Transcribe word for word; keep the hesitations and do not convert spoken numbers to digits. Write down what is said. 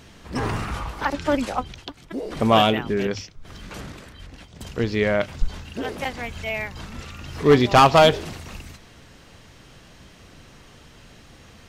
I forgot. Come on, let's do this. Where's he at? That guy's right there. Where's he, top side?